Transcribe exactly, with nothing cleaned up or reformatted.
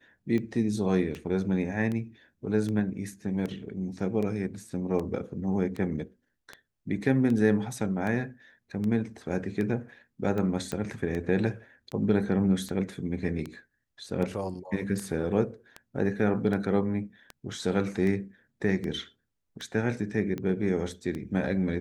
بيبتدي صغير، فلازم يعاني ولازم يستمر. المثابرة هي الاستمرار بقى في إن هو يكمل. بيكمل زي ما حصل معايا. كملت بعد كده، بعد ما اشتغلت في العتالة ربنا كرمني واشتغلت في الميكانيكا. ما اشتغلت في شاء الله. ميكانيكا السيارات. بعد كده ربنا كرمني واشتغلت ايه، تاجر. اشتغلت تاجر، ببيع واشتري ما أجمل